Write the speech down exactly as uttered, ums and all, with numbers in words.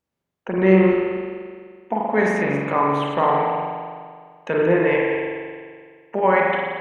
The name Poquessing comes from the Lenape poet